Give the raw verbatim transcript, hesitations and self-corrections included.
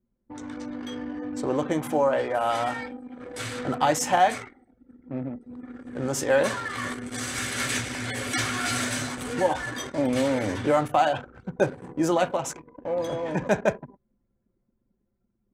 So we're looking for a uh, an ice hag mm-hmm. in this area. Whoa! Oh no! You're on fire. Use a life flask. Oh no!